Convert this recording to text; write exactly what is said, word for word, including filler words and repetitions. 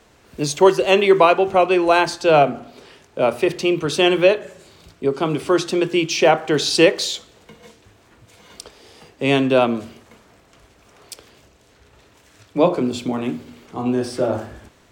This is towards the end of your Bible, probably the last uh, uh, fifteen percent of it. You'll come to First Timothy chapter six. And um, welcome this morning on this uh,